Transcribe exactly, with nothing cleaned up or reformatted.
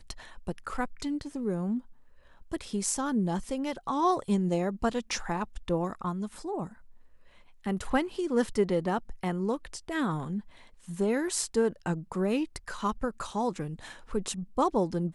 knocked, but crept into the room, but he saw nothing at all in there but a trap door on the floor. And when he lifted it up and looked down, there stood a great copper cauldron, which bubbled and